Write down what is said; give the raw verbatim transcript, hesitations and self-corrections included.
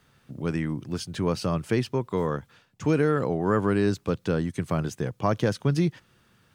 whether you listen to us on Facebook or Twitter or wherever it is, but uh, you can find us there. Podcast Quincy.